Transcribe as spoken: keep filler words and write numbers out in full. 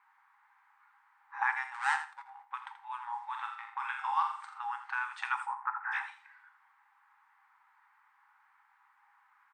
حاجة كمان بتكون موجودة في كل اللغات لو انت بتشيلها فوق ضغط عالي.